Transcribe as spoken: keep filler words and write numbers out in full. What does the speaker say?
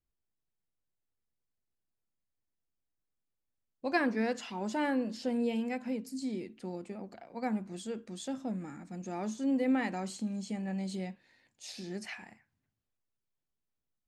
我感觉潮汕生腌应该可以自己做，就我感我感觉不是不是很麻烦，主要是你得买到新鲜的那些食材。